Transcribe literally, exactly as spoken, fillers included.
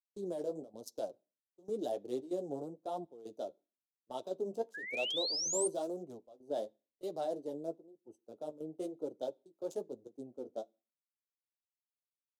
ती मॅडम नमस्कार. तुम्ही लायब्रेरियन म्हणून काम पळयतात. म्हाका तुमच्या क्षेत्रातलो अनुभव जाणून घेवपाक जाय. ते भायर जेन्ना तुम्ही पुस्तकां मेंटेन करतात ती कशा पद्धतीन करतात?